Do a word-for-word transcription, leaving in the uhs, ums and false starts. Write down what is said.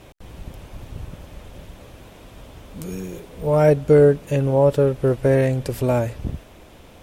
White bird in water preparing to fly.